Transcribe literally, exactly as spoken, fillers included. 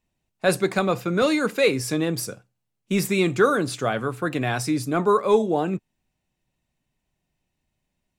has become a familiar face in IMSA. He's the endurance driver for Ganassi's number oh one